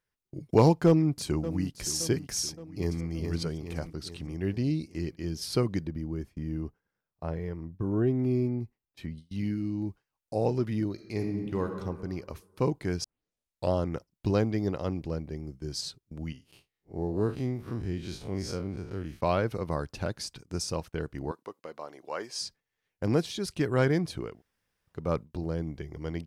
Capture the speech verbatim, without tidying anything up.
Welcome to week six in the Resilient Catholics community. It is so good to be with you. I am bringing to you, all of you in your company, a focus on blending and unblending this week. We're working from pages twenty-seven to thirty-five of our text, The Self-Therapy Workbook by Bonnie Weiss. And let's just get right into it. About blending. I'm going to